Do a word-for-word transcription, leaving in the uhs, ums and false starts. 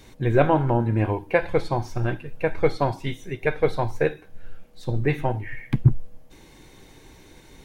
Les amendements numéros quatre cent cinq, quatre cent six et quatre cent sept sont défendus.